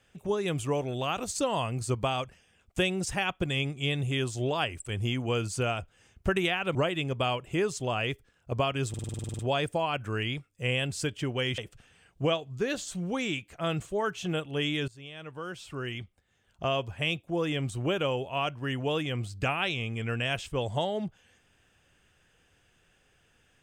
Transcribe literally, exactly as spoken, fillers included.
Williams wrote a lot of songs about things happening in his life, and he was uh, pretty adamant writing about his life, about his wife Audrey, and situation. Well, this week, unfortunately, is the anniversary of Hank Williams' widow, Audrey Williams, dying in her Nashville home.